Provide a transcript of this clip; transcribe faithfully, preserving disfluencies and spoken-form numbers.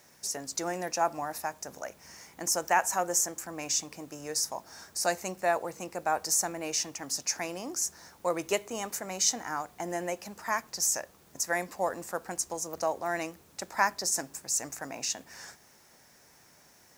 doing their job more effectively. And so that's how this information can be useful. So I think that we're thinking about dissemination in terms of trainings, where we get the information out and then they can practice it. It's very important for principles of adult learning to practice this information.